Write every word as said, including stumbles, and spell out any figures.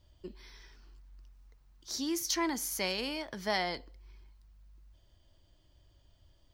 He's trying to say that